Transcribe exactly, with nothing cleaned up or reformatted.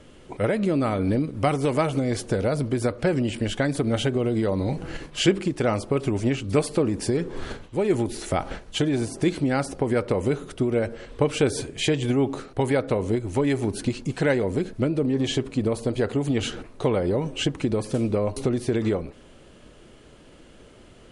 regionalnym bardzo ważne jest teraz, by zapewnić mieszkańcom naszego regionu szybki transport również do stolicy województwa, czyli z tych miast powiatowych, które poprzez sieć dróg powiatowych, wojewódzkich i krajowych będą mieli szybki dostęp, jak również koleją, szybki dostęp do stolicy regionu.